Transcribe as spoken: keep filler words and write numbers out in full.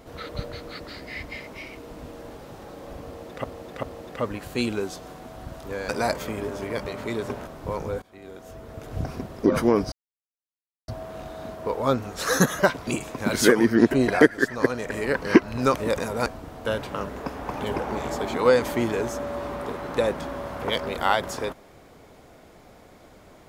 Pro pro probably feelers. Yeah, like feelers. You get me? Feelers won't wear feelers. Which well, ones? What ones? Me. That's anything. Feeler. It's not on it here. Yeah, not yet. Yeah, like dead, fam. You get me? So if you're wearing feelers, they're dead. You get me? I'd say.